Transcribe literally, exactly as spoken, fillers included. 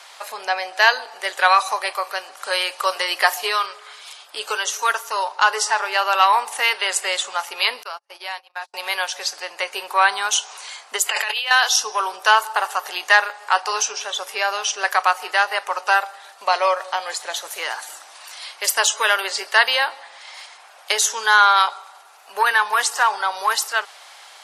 Fundamental del trabajo que con, que con dedicación y con esfuerzo ha desarrollado la ONCE desde su nacimiento, hace ya ni más ni menos que setenta y cinco años, destacaría su voluntad para facilitar a todos sus asociados la capacidad de aportar valor a nuestra sociedad. Esta escuela universitaria es una buena muestra, una muestra